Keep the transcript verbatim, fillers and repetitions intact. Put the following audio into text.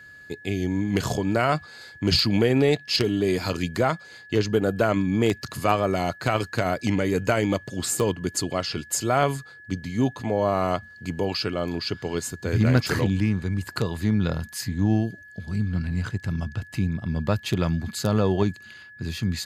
מכונה משומנת של הריגה, יש בן אדם מת כבר על הקרקע עם הידיים הפרוסות בצורה של צלב, בדיוק כמו הגיבור שלנו שפורס את הידיים שלו. אם מתחילים ומתקרבים לציור, רואים לו נניח את המבטים, המבט של המוצא להורג, וזה שמס...